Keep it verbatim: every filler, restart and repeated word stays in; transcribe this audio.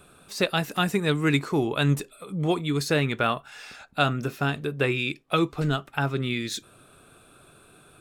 So I, th- I think they're really cool. And what you were saying about um, the fact that they open up avenues